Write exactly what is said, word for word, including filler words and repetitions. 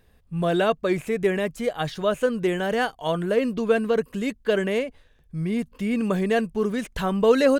मला पैसे देण्याचे आश्वासन देणाऱ्या ऑनलाइन दुव्यांवर क्लिक करणे मी तीन महिन्यांपूर्वीच थांबवले होते.